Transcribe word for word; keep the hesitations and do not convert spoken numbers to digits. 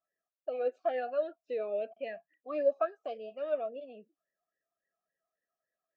怎么猜了那么久？我的天，我以为放生你那么容易，你